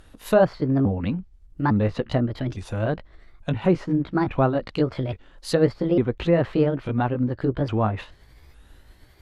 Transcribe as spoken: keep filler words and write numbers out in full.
first in the morning, Monday, September twenty-third, and hastened my toilette guiltily, so as to leave a clear field for Madame the Cooper's wife.